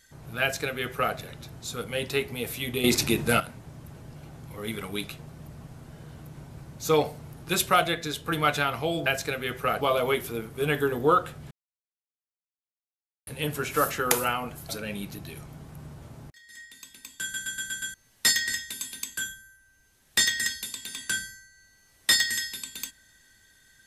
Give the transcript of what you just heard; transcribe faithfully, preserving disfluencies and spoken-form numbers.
And that's going to be a project, so it may take me a few days to get done, or even a week. So this project is pretty much on hold. That's going to be a project while I wait for the vinegar to work and infrastructure around that I need to do.